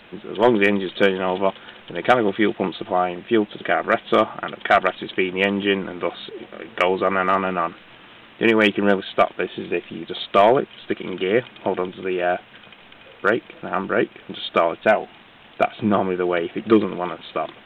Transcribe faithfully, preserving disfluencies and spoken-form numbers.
as long as the engine's turning over, the mechanical fuel pump's supplying fuel to the carburettor, and the carburettor is feeding the engine, and thus it goes on and on and on. The only way you can really stop this is if you just stall it, stick it in gear, hold onto the uh, brake, the handbrake, and just stall it out. That's normally the way if it doesn't want to stop.